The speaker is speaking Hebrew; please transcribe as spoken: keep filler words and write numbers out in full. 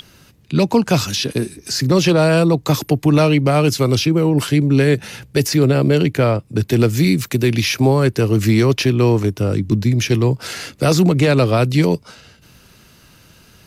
לא כל כך, סגנון שלה היה לא כך פופולרי בארץ, ואנשים היו הולכים לבית ציוני אמריקה בתל אביב, כדי לשמוע את הרביעיות שלו ואת העיבודים שלו, ואז הוא מגיע לרדיו,